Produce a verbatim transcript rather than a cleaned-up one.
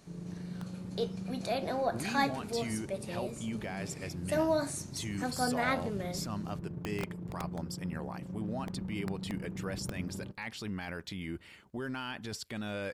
It, we don't know what we type of wasp it is. We want to help you guys as men some wasps to have gone solve some of the big problems in your life. We want to be able to address things that actually matter to you. We're not just going to